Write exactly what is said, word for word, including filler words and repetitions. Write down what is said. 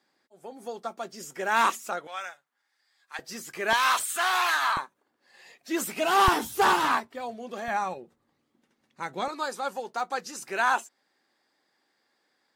Vamos voltar pra desgraça agora. A desgraça! Desgraça! Que é o mundo real. Agora nós vai voltar pra desgraça.